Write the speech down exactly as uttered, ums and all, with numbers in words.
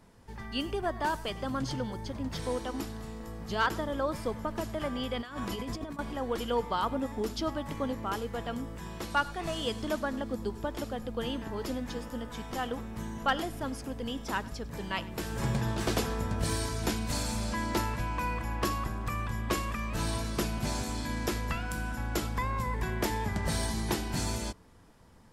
ఇంటి వద్ద పెద్ద మనుషులు ముచ్చటించుకోవటం, జాతరలో సొప్పకట్టెల నీడన గిరిజన మహిళ ఒడిలో బాబును కూర్చోబెట్టుకుని పాలివ్వటం, పక్కనే ఎద్దుల బండ్లకు దుప్పట్లు కట్టుకుని భోజనం చేస్తున్న చిత్రాలు పల్లె సంస్కృతిని చాటి చెప్తున్నాయి.